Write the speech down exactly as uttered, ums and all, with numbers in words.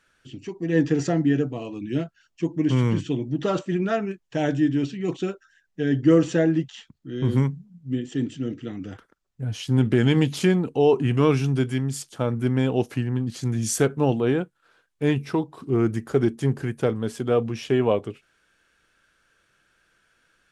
Çok böyle enteresan bir yere bağlanıyor. Çok böyle Hmm. sürpriz sonu. Bu tarz filmler mi tercih ediyorsun yoksa e, görsellik e, Hı hı. mi senin için ön planda? Ya şimdi benim için o immersion dediğimiz kendimi o filmin içinde hissetme olayı en çok e, dikkat ettiğim kriter. Mesela bu şey vardır.